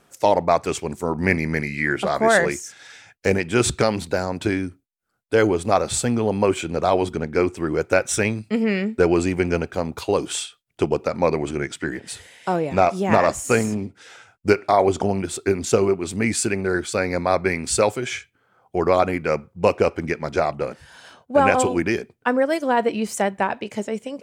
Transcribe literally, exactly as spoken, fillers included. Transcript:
thought about this one for many, many years, of obviously. Course. And it just comes down to there was not a single emotion that I was going to go through at that scene mm-hmm. that was even going to come close to what that mother was going to experience. Oh, yeah. Not, yes. not a thing that I was going to. And so it was me sitting there saying, am I being selfish or do I need to buck up and get my job done? Well, and that's what we did. I'm really glad that you said that because I think